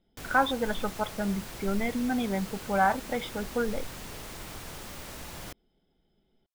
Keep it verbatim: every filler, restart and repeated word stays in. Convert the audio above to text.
A causa della sua forte ambizione rimaneva impopolare tra i suoi colleghi.